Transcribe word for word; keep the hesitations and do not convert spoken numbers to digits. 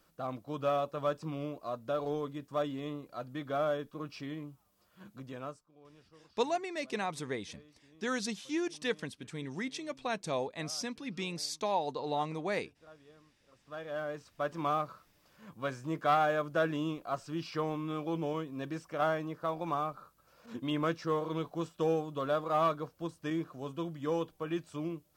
Там куда-то во тьму от дороги твоей отбегает ручей. But let me make an observation. There is a huge difference between reaching a plateau and simply being stalled along the way. Возникая вдали, освещенный луной на бескрайних холмах, мимо черных кустов, вдоль оврагов пустых, воздух бьет по лицу.